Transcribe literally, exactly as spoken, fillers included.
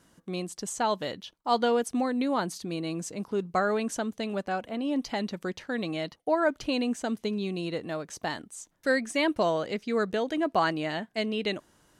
means to salvage, although its more nuanced meanings include borrowing something without any intent of returning it, or obtaining something you need at no expense. For example, if you are building a banya and need an